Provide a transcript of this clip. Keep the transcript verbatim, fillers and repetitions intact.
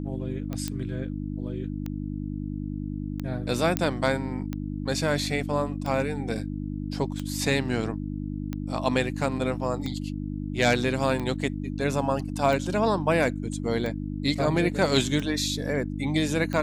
olayı, asimile olayı. Yani Ya zaten ben mesela şey falan tarihini de çok sevmiyorum. E, Amerikanların falan ilk yerleri falan yok ettikleri zamanki tarihleri falan bayağı kötü böyle. İlk bence Amerika de özgürleşişi, evet, İngilizlere karşı